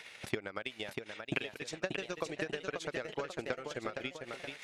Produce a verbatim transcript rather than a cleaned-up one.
Mariña, representantes do Comité de Empresa de Alcoa sentáronse en Madrid